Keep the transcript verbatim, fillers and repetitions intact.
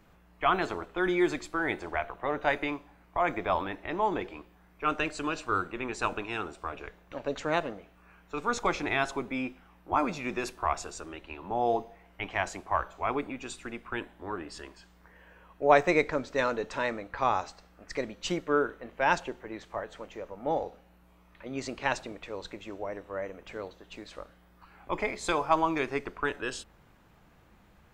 John has over thirty years experience in rapid prototyping, product development, and mold making. John, thanks so much for giving us a helping hand on this project. Well, thanks for having me. So the first question to ask would be, why would you do this process of making a mold and casting parts? Why wouldn't you just three D print more of these things? Well, I think it comes down to time and cost. It's going to be cheaper and faster to produce parts once you have a mold. And using casting materials gives you a wider variety of materials to choose from. Okay, so how long did it take to print this?